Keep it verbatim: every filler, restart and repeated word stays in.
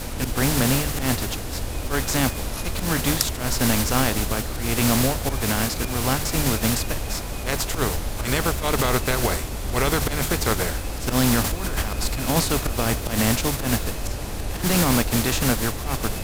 can bring many advantages. For example, it can reduce stress and anxiety by creating a more organized and relaxing living space. That's true. I never thought about it that way. What other benefits are there? Selling your hoarder house can also provide financial benefits. Depending on the condition of your property,